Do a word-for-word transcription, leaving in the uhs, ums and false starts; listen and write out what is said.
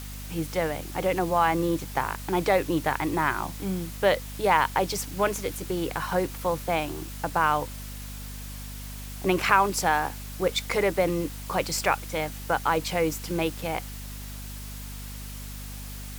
he's doing. I don't know why I needed that, and I don't need that now. Mm. But yeah, I just wanted it to be a hopeful thing about an encounter which could have been quite destructive, but I chose to make it